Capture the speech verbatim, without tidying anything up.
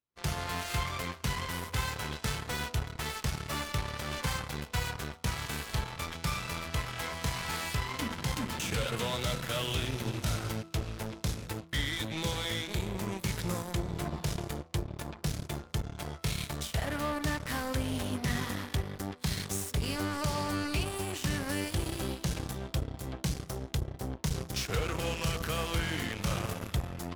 Червона калина під моїм вікном, червона калина, символ мій живий, червона калина,